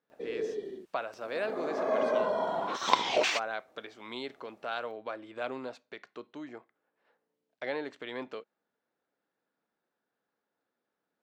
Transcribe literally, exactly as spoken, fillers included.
es para saber algo de esa persona, o para presumir, contar o validar un aspecto tuyo. Hagan el experimento.